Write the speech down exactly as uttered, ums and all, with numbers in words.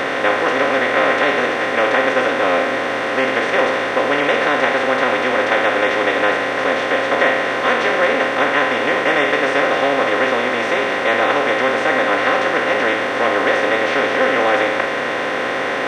Now, of course, we don't want to uh, type this, you know, type this doesn't uh, lead to good skills, but when you make contact, this is one time we do want to type down to make sure we make a nice clenched fist. Okay, I'm Jim Brady. I'm at the new M A Fitness Center, the home of the original U B C, and uh, I hope you enjoyed the segment on how to prevent injury from your wrist and making sure that you're utilizing